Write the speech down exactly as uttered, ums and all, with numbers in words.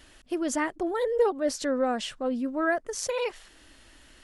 He was at the window, Mister Rush, while you were at the safe.